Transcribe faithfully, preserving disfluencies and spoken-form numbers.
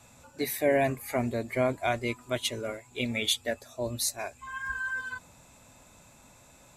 Different from the drug-addict bachelor image that Holmes had.